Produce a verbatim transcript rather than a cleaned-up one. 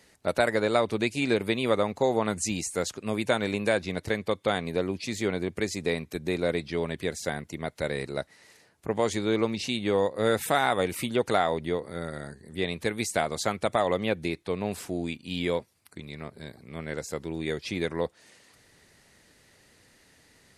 La targa dell'auto dei killer veniva da un covo nazista, novità nell'indagine a trentotto anni dall'uccisione del presidente della regione Piersanti Mattarella. A proposito dell'omicidio eh, Fava, il figlio Claudio eh, viene intervistato. Santa Paola mi ha detto non fui io, quindi no, eh, non era stato lui a ucciderlo.